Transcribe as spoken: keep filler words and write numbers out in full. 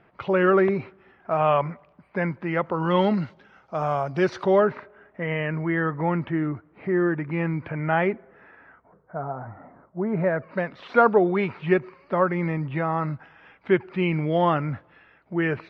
clearly um, than the upper room uh, discourse, and we are going to hear it again tonight. Uh, we have spent several weeks just starting in John fifteen one with